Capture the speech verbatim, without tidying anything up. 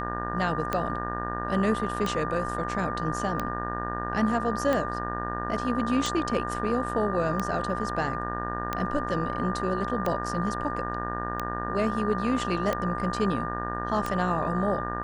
now with God, a noted fisher both for trout and salmon, and have observed that he would usually take three or four worms out of his bag and put them into a little box in his pocket, where he would usually let them continue half an hour or more,